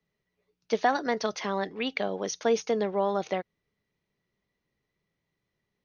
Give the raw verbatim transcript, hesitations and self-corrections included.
Developmental talent Rico was placed in the role of their